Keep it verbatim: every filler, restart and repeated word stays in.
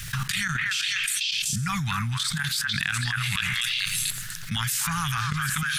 and perish. No one will snatch them out of my hand. My Father who has